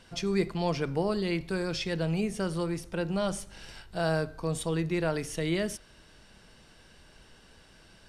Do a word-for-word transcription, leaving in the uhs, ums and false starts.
Znači uvijek može bolje i to je još jedan izazov ispred nas, konsolidirali se jes.